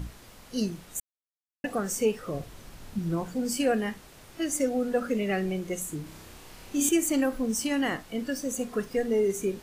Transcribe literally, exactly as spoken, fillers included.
Y si el consejo no funciona, el segundo generalmente sí. Y si ese no funciona, entonces es cuestión de decir,